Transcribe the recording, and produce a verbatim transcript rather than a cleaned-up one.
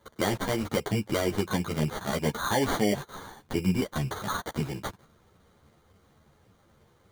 Gleichzeitig der triebgleiche Konkurrenztreiber Treibhof, der die die Eintracht gewinnt.